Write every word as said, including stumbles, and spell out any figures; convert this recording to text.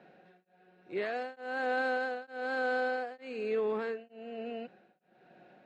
يا أيها الناس